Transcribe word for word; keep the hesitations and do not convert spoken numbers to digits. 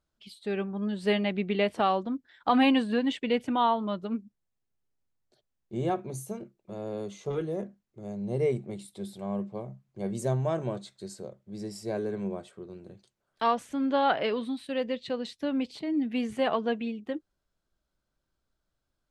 istiyorum. Bunun üzerine bir bilet aldım. Ama henüz dönüş biletimi almadım. İyi yapmışsın. Ee, şöyle e, nereye gitmek istiyorsun Avrupa? Ya vizen var mı açıkçası? Vizesiz yerlere mi başvurdun direkt? Aslında e, uzun süredir çalıştığım için vize alabildim.